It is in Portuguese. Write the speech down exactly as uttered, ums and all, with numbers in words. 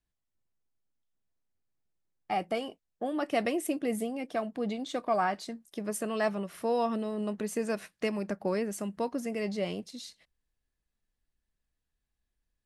É, tem uma que é bem simplesinha, que é um pudim de chocolate, que você não leva no forno, não precisa ter muita coisa, são poucos ingredientes.